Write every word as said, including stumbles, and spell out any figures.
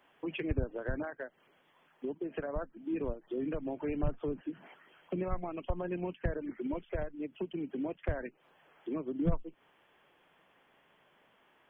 kuchengeta zvakanaka ndopedzisira vadzibirwa zoenda maoko ematsotsi. Kune vamwe vanofamba nemotikari mudzimotikari nepfuti mudzimotikari dzinozodiwa futi